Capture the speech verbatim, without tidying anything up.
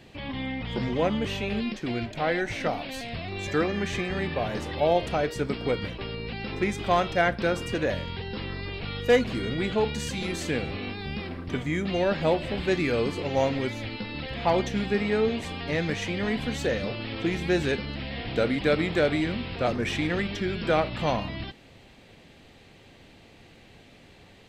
From one machine to entire shops, Sterling Machinery buys all types of equipment. Please contact us today. Thank you, and we hope to see you soon. To view more helpful videos along with how-to videos and machinery for sale, please visit w w w dot machinery tube dot com.